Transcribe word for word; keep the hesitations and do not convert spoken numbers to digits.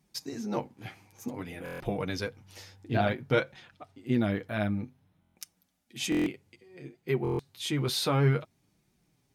it's not it's not really important, is it? You no. know, but you know, um, she it was she was so